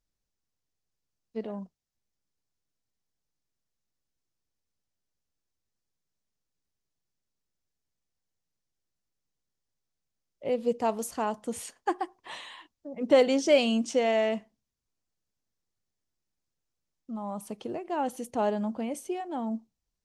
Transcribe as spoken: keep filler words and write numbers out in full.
Virou. Evitava os ratos. Inteligente, é. Nossa, que legal essa história. Eu não conhecia, não.